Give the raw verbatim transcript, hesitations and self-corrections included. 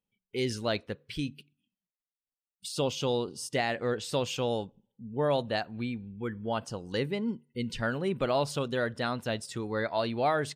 is like the peak social stat or social world that we would want to live in internally, but also there are downsides to it where all you are is